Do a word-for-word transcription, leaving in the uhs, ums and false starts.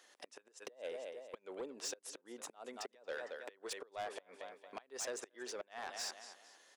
And to this day, when the wind sets the reeds nodding together, they whisper laughing, Midas has the ears of an ass.